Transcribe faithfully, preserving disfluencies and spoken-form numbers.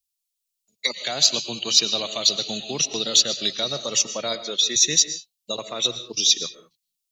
En cap cas, la puntuació de la fase de concurs podrà ser aplicada per a superar exercicis de la fase d'oposició.